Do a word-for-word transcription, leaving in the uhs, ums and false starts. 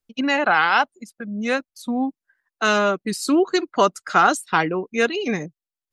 Irine Rath ist bei mir zu äh, Besuch im Podcast. Hallo Irine.